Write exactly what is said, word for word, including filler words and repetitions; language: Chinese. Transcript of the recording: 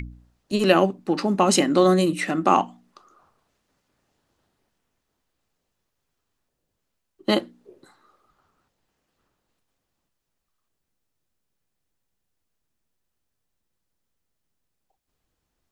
医疗补充保险都能给你全报。嗯，